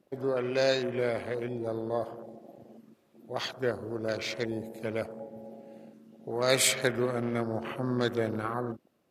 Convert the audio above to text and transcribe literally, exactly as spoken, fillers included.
أشهد أن لا إله إلا الله وحده لا شريك له وأشهد أن محمدًا عبده